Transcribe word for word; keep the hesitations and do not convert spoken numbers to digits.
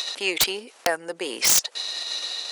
Beauty and the Beast.